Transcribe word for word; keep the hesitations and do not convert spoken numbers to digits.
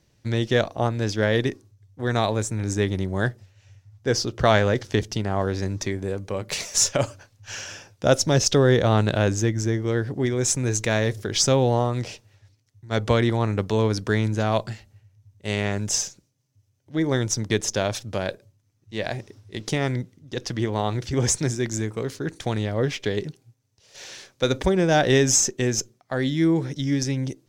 make it on this ride. We're not listening to Zig anymore. This was probably like fifteen hours into the book. So that's my story on uh, Zig Ziglar. We listened to this guy for so long. My buddy wanted to blow his brains out, and we learned some good stuff. But yeah, it can get to be long if you listen to Zig Ziglar for twenty hours straight. But the point of that is, is are you using